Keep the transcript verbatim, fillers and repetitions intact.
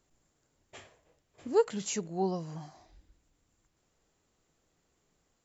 выключи голову